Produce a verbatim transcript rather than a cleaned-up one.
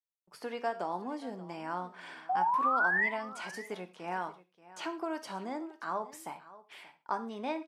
목소리가 너무 좋네요. 앞으로 언니랑 자주 들을게요. 참고로 저는 아홉 살, 언니는